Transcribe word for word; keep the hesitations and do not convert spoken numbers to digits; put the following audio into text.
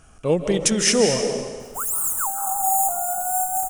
Don't be too sure.